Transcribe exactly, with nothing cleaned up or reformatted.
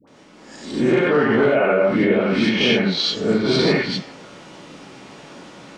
You get very good at it after you get a few chins. It just takes